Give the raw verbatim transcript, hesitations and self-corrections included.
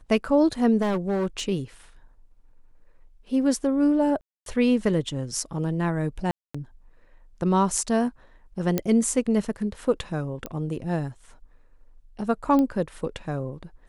They called him their war chief. He was the ruler of three villages on a narrow plain, the master of an insignificant foothold on the earth, of a conquered foothold